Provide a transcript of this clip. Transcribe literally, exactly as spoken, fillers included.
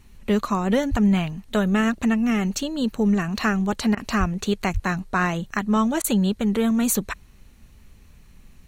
หรือขอเลื่อนตำแหน่งโดยมากพนักงานที่มีภูมิหลังทางวัฒนธรรมที่แตกต่างไปอาจมองว่าสิ่งนี้เป็นเรื่องไม่สุภาพ